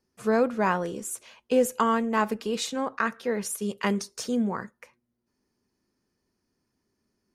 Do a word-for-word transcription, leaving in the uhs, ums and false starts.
Road Rallies is on navigational accuracy and teamwork.